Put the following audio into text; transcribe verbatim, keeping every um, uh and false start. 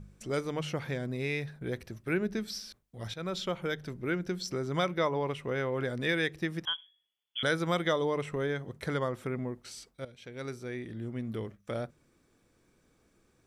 لازم اشرح يعني ايه reactive primitives، وعشان اشرح reactive primitives لازم ارجع لورا شويه واقول يعني ايه reactivity. لازم ارجع لورا شويه واتكلم عن الفريم وركس شغاله ازاي اليومين دول. ف